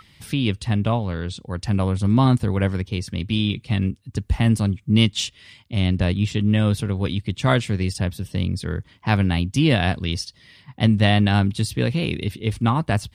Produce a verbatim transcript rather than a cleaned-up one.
fee of ten dollars or ten dollars a month or whatever the case may be. It can it depends on your niche, and uh, you should know sort of what you could charge for these types of things, or have an idea at least. And then um, just be like, hey, if if not, that's